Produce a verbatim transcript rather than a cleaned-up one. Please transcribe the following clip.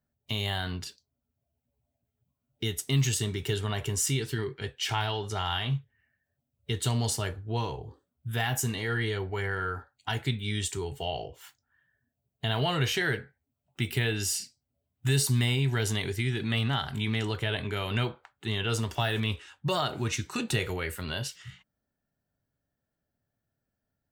And it's interesting because when I can see it through a child's eye, it's almost like, whoa, that's an area where I could use to evolve. And I wanted to share it because this may resonate with you, that may not. You may look at it and go, nope, you know, it doesn't apply to me. But what you could take away from this